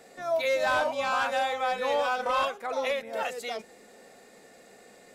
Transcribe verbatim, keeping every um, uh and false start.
Que Damiana y Valeria Roca está sin